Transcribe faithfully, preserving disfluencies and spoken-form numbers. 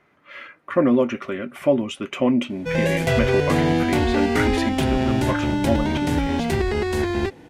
Chronologically, it follows the Taunton period metalworking phase and precedes the Dumbarton-Wallington phase.